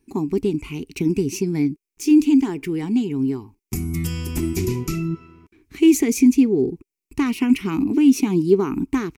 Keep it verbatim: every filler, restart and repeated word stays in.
广播电台整点新闻，今天的主要内容有：黑色星期五，大商场未像以往大